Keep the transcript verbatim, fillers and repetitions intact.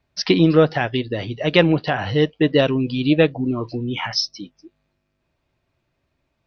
که این را تغییر دهید اگر متعهد به درونگیری و گوناگونی هستید.